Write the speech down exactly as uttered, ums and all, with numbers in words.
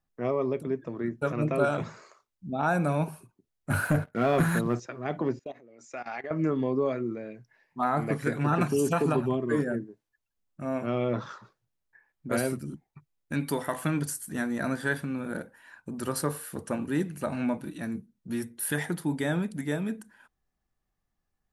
اه والله كلية تمريض طب سنة تالتة. انت معانا اهو. اه ف- بس معاكم بالسحلة، بس عجبني الموضوع ال- معاكم انك في... كنت معانا في بتدرس طب السحلة بره حرفيا. وكده. اه. اه بس فاهم. انتوا حرفيا بتست... يعني انا شايف ان الدراسة في تمريض لا هما بي... يعني بيتفحتوا جامد جامد.